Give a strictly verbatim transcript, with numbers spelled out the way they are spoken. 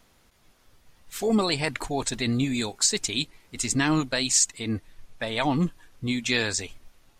Formerly headquartered in New York City, it is now based in Bayonne, New Jersey.